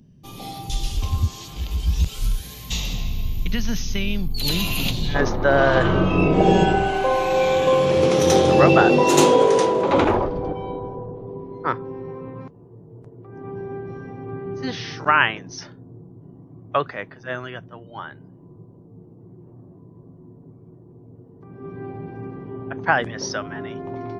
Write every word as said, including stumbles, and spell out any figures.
It does the same blinking as the, the robot. Huh. This is shrines. Okay, because I only got the one. I've probably missed so many.